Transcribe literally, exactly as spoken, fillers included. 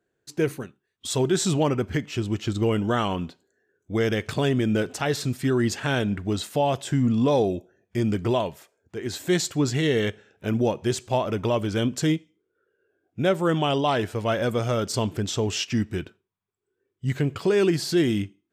It's different. So this is one of the pictures which is going round where they're claiming that Tyson Fury's hand was far too low in the glove, that his fist was here and what, this part of the glove is empty? Never in my life have I ever heard something so stupid. You can clearly see